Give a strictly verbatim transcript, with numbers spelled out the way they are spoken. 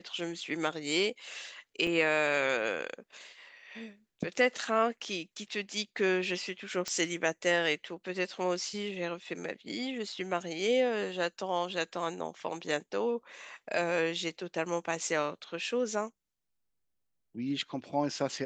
je me suis mariée et euh, peut-être hein, qui, qui te dit que je suis toujours célibataire et tout. Peut-être moi aussi j'ai refait ma vie. Je suis mariée, euh, j'attends, j'attends un enfant bientôt. Euh, j'ai totalement passé à autre chose, hein. Oui, je comprends et ça, c'est